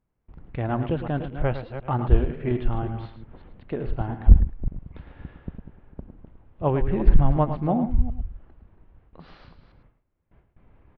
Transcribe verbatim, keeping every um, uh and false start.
Again, I'm just going to press undo a few times to get this back. I'll repeat this command once more.